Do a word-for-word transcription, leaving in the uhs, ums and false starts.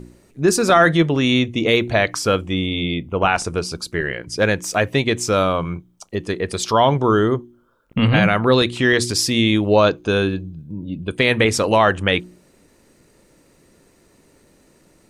This is arguably the apex of the the Last of Us experience, and it's I think it's um it's a, it's a strong brew, mm-hmm. and I'm really curious to see what the the fan base at large make.